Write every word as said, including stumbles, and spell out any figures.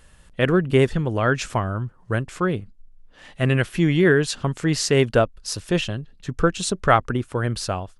Edward gave him a large farm rent-free, and in a few years Humphrey saved up sufficient to purchase a property for himself